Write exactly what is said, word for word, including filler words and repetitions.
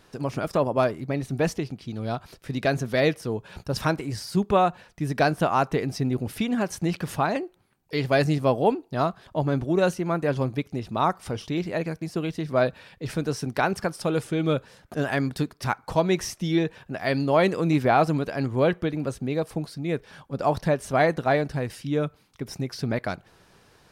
immer schon öfter, aber ich meine jetzt im westlichen Kino, ja, für die ganze Welt so. Das fand ich super, diese ganze Art der Inszenierung. Vielen hat es nicht gefallen. Ich weiß nicht warum, ja. Auch mein Bruder ist jemand, der John Wick nicht mag. Verstehe ich ehrlich gesagt nicht so richtig, weil ich finde, das sind ganz, ganz tolle Filme in einem Comic-Stil, in einem neuen Universum mit einem Worldbuilding, was mega funktioniert. Und auch Teil zwei, drei und Teil vier gibt es nichts zu meckern.